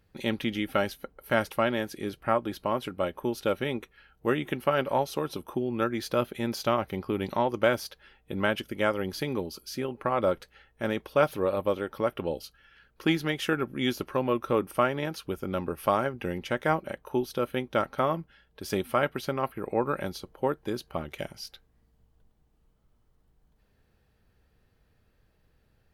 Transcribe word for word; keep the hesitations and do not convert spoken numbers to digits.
M T G Fast Finance is proudly sponsored by Cool Stuff Incorporated, where you can find all sorts of cool, nerdy stuff in stock, including all the best in Magic the Gathering singles, sealed product, and a plethora of other collectibles. Please make sure to use the promo code FINANCE with the number five during checkout at cool stuff inc dot com to save five percent off your order and support this podcast.